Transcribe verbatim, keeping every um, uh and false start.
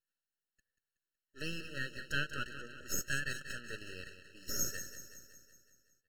Lei mi ha aiutato a riconquistare il candeliere, disse.